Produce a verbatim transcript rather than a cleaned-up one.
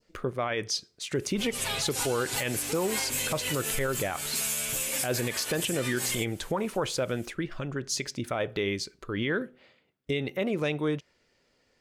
provides strategic support and fills customer care gaps as an extension of your team twenty-four seven, three hundred sixty-five days per year in any language.